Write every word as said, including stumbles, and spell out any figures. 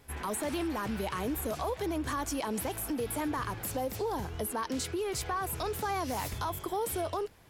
Außerdem laden wir ein zur Opening Party am sechsten Dezember ab zwölf Uhr. Es warten Spiel, Spaß und Feuerwerk auf große und